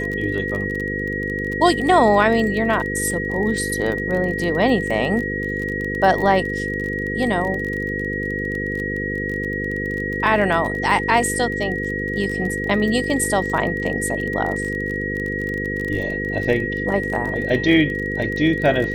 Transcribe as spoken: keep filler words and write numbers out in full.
music on. Well, no, I mean, you're not supposed to really do anything, but, like, you know, I don't know. I, I still think you can, I mean, you can still find things that you love. Yeah, I think... Like that. I, I do, I do kind of